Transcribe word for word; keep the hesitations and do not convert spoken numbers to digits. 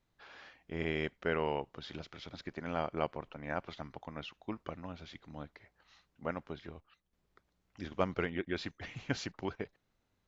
Eh, pero pues si las personas que tienen la, la oportunidad, pues tampoco no es su culpa, ¿no? Es así como de que, bueno, pues yo, disculpan, pero yo, yo sí, yo sí pude.